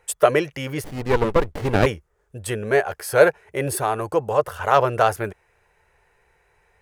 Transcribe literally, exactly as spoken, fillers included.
کچھ Tamil T V سیریلوں پر گھن آئی جن میں اکثر انسانوں کو بہت خراب انداز میں